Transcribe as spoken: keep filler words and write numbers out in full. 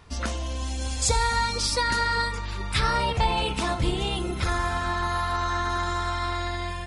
正声台北调频台。